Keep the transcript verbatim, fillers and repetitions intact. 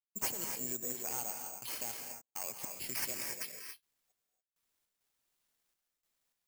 Cynnych unrhyw beth arall allan o'r system.